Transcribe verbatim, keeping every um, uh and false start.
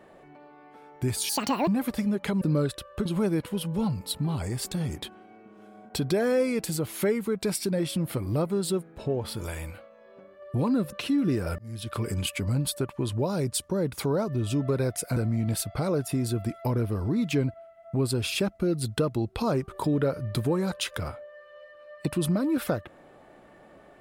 This shadow and everything that comes the most with it was once my estate. Today it is a favourite destination for lovers of porcelain. One of the peculiar musical instruments that was widespread throughout the Zuberets and the municipalities of the Orava region was a shepherd's double pipe called a dvoyachka. It was manufactured